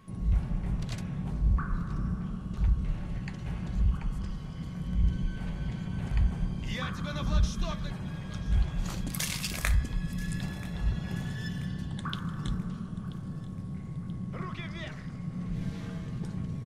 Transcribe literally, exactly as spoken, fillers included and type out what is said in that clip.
Я тебя на флагшток... Руки вверх!